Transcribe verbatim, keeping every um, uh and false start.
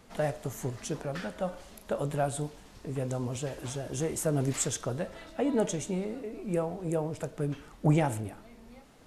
tak jak to furczy, prawda, to, to od razu wiadomo, że, że, że stanowi przeszkodę, a jednocześnie ją, ją, że tak powiem, ujawnia.